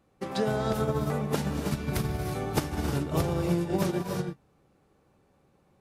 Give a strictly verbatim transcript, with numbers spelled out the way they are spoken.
Down, and all you wanna